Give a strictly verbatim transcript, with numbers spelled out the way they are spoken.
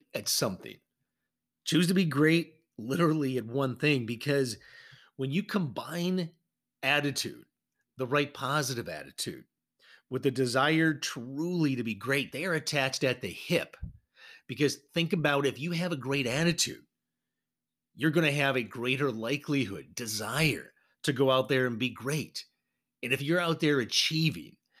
at something. Choose to be great literally at one thing, because when you combine attitude, the right positive attitude, with the desire truly to be great, they are attached at the hip. Because think about, if you have a great attitude, you're going to have a greater likelihood, desire to go out there and be great. And if you're out there achieving,